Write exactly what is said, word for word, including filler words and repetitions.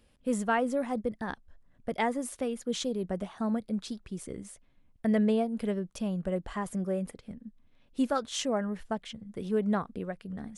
His visor had been up, but as his face was shaded by the helmet and cheek-pieces, and the man could have obtained but a passing glance at him, he felt sure on reflection that he would not be recognized.